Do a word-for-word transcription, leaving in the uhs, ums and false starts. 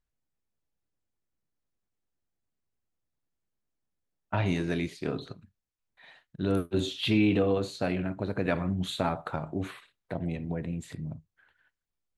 Ay, es delicioso. Los giros, hay una cosa que llaman musaka, uf, también buenísima.